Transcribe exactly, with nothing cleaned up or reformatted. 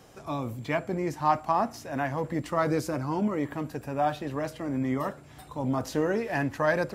of Japanese hot pots, and I hope you try this at home or you come to Tadashi's restaurant in New York called Matsuri and try it at the